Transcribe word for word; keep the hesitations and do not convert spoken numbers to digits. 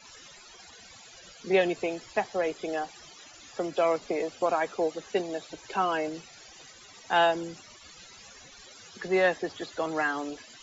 The only thing separating us from Dorothy is what I call the thinness of time, um, because the Earth has just gone round.